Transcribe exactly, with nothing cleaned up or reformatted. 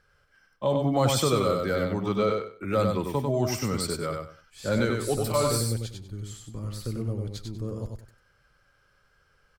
Ama bu maçta da verdi yani. Burada da Randolph'la boğuştu mesela. Yani o tarz... Barcelona maçında, Barcelona maçında